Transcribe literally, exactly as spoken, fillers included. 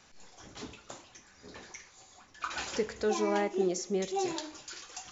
ты кто желает мне смерти